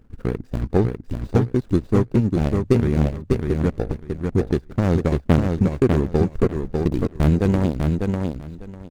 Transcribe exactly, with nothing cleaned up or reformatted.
For example, surface was broken by a very unexpected ripple, which has caused our considerable, considerable, and annoying, and annoying, and annoying.